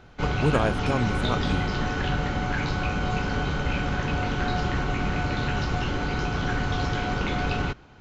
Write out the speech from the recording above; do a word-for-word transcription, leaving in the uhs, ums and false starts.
What would I have done without you?